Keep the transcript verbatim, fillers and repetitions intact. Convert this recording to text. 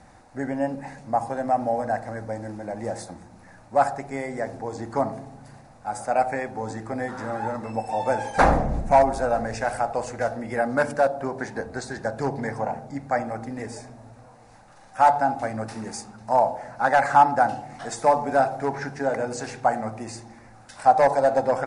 ببینین من خود من معاون حکم بین المللی هستم. وقتی که یک بازیکن از طرف بازیکن جنوب به مقابل فاول زده میشه، خطا صورت میگیره، مفتد توپش دستش در توپ میخوره، این پینالتی نیست، قطعا پینالتی نیست. آه اگر همدن استاد بده توپ شد شده دستش پینالتی است، خطا کرده در داخل